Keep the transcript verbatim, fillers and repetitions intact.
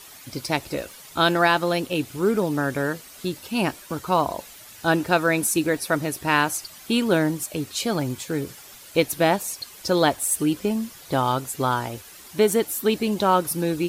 Detective, unraveling a brutal murder he can't recall. Uncovering secrets from his past, he learns a chilling truth. It's best to let sleeping dogs lie. Visit sleeping dogs movie